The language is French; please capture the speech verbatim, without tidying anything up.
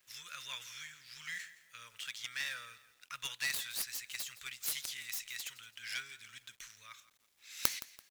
avoir vu, voulu, euh, entre guillemets, euh, aborder ce, ces, ces questions politiques et ces questions de, de jeu et de lutte de pouvoir.